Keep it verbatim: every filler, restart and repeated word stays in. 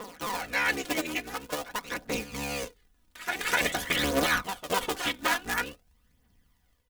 ก่อนหน้านี้ก็ยังเห็นทำตัวปกติใครๆจะไปรู้ล่ะว่าเขาคิดแบบนั้น